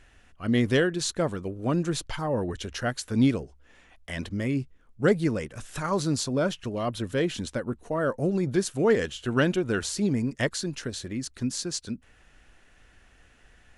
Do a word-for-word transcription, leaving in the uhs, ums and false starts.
I may there discover the wondrous power which attracts the needle, and may regulate a thousand celestial observations that require only this voyage to render their seeming eccentricities consistent.